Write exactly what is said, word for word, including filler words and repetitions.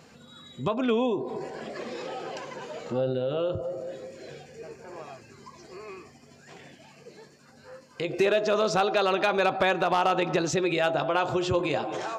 बबलू बोलो। एक तेरह चौदह साल का लड़का मेरा पैर दबा रहा था, एक जलसे में गया था, बड़ा खुश हो गया।